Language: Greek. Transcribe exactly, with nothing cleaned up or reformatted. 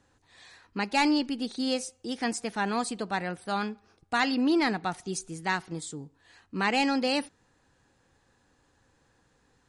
Μα κι αν οι επιτυχίες είχαν στεφανώσει το παρελθόν, πάλι μείναν από αυτής της Δάφνης σου. Μαραίνονται εύκολα.